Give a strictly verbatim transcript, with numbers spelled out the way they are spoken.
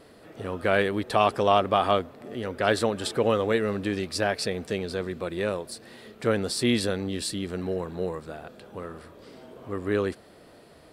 You know, guy, we talk a lot about how, you know, guys don't just go in the weight room and do the exact same thing as everybody else. During the season, you see even more and more of that, where we're really